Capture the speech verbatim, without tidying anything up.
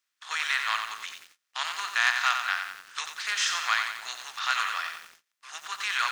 হইলে নরপতি। অন্ধ দেখাব না, দুঃখের সময় কভু ভালো লয়। ভূপতি